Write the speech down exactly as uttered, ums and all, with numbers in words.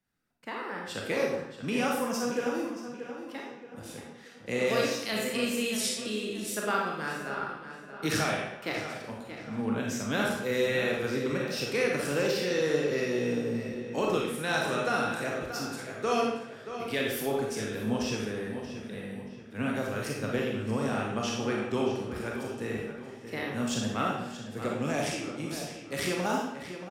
כמה? שקד. מי יפו נסע לתל אביב? כן. יפה. אז היא סבבה מאז ה... היא חיה. כן. מעולה, אני שמח. וזה באמת שקד, אחרי שעוד לא לפני ההחלטה, אחרי הפיצוץ הגדול, הגיע לפרוק אצל משה ונוי, אגב, ללכת לדבר עם נויה על מה שקורה עם דור, כי הוא בכלל לא משנה מה, וגם נויה, איך היא אמרה?